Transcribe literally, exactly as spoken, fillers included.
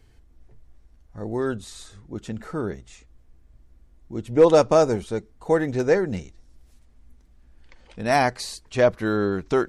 are words which encourage, which build up others according to their need. In Acts chapter